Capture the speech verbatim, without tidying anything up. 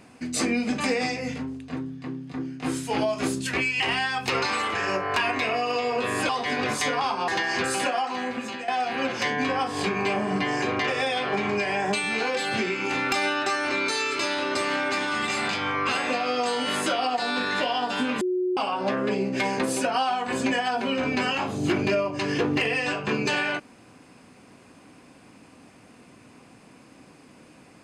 to the day for the street ever built. I know something is wrong. Sorry's never nothing, no, it will never be. I know something fucking sorry. Sorry's never nothing, no, it will never.